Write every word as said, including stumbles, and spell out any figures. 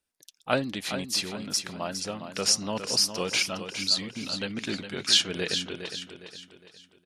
Allen Definitionen ist gemeinsam, dass Nordostdeutschland im Süden an der Mittelgebirgsschwelle endet.